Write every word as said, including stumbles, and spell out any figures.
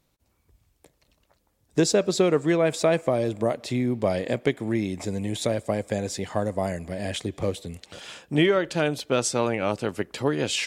This episode of Real Life Sci-Fi is brought to you by Epic Reads and the new sci-fi fantasy Heart of Iron by Ashley Poston. New York Times bestselling author Victoria